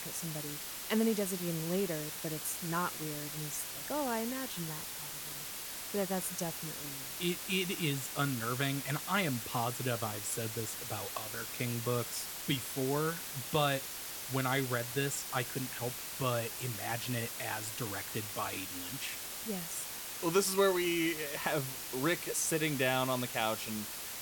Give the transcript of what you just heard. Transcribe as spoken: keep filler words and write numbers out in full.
put somebody, and then he does it again later, but it's not weird, and he's like, oh, I imagined that probably. But that's definitely... It, it is unnerving, and I am positive I've said this about other King books before, but when I read this, I couldn't help but imagine it as directed by Lynch. Yes. Well, this is where we have Rick sitting down on the couch and